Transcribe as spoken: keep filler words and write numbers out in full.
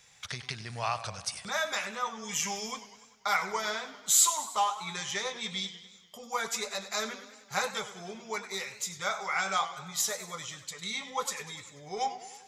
حقيقي لمعاقبته. ما معنى وجود أعوان السلطة إلى جانب قوات الأمن هدفهم هو الاعتداء على النساء ورجال التعليم وتعنيفهم